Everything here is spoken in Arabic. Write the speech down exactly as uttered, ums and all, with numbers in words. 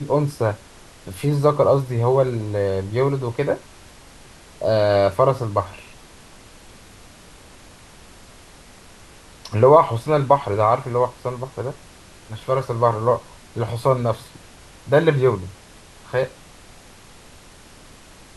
الأنثى في الذكر قصدي هو اللي بيولد وكده. آه فرس البحر، اللي هو حصان البحر ده، عارف اللي هو حصان البحر ده. مش فرس البحر، اللي هو الحصان نفسه، ده اللي بيولد. تخيل.